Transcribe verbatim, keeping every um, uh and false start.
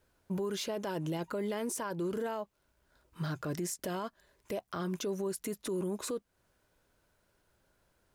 बुरश्या दादल्याकडल्यान सादूर राव. म्हाका दिसता ते आमच्यो वस्ती चोरूंक सोद